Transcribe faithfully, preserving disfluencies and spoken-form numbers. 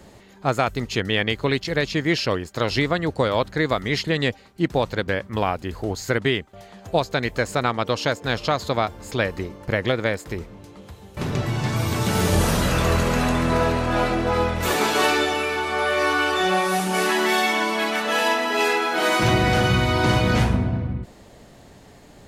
A zatim će Mija Nikolić reći više o istraživanju koje otkriva mišljenje i potrebe mladih u Srbiji. Ostanite sa nama do šesnaest časova, sledi pregled vesti.